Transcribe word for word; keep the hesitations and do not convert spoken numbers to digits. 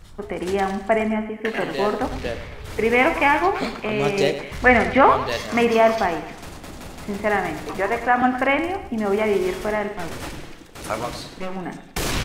lotería, un premio así súper gordo, primero que hago, eh, bueno, yo me iría del país, sinceramente. Yo reclamo el premio y me voy a vivir fuera del país. De una.